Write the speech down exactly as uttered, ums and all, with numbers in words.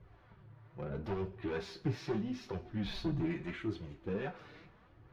Voilà, donc spécialiste en plus des, des choses militaires.